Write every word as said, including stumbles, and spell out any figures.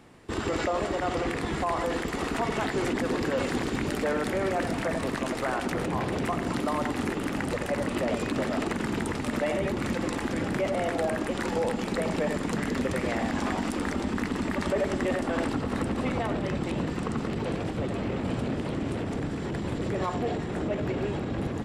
From Boeing and other industry partners, contractors and civil servants, there are a myriad of specialists on the ground to impart a much larger team than any day together. They make use of this crew to get airborne into water dangerous through delivering air. Ladies and gentlemen, twenty eighteen, it's been our fourth place in